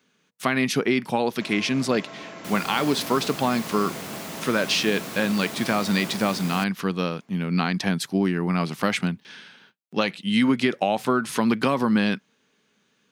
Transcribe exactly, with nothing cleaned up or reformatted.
financial aid qualifications. Like when I was first applying for, for that shit in like two thousand eight, two thousand nine for the, you know, nine ten school year when I was a freshman, like you would get offered from the government